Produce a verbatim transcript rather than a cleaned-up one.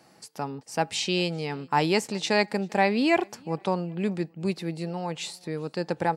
с общением. А если человек интроверт, вот он любит быть в одиночестве, вот это прям